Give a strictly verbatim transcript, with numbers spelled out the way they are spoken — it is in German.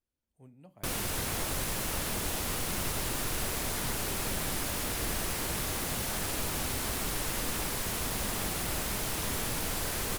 Und noch ein.